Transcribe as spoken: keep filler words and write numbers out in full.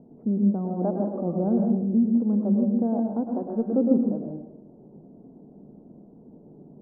Z nich są raper Koza, instrumentalista, a także producent.